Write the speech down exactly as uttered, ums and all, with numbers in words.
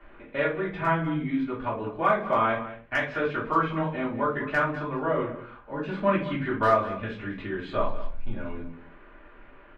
Every time you use the public Wi-Fi, access your personal and work accounts on the road, or just want to keep your browsing history to yourself, you know,